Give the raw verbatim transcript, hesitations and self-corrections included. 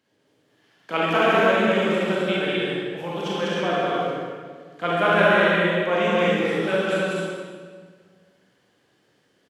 Calitatea de părinte Iisus Biblie o vor duce mai departe. Calitatea de părinte Iisus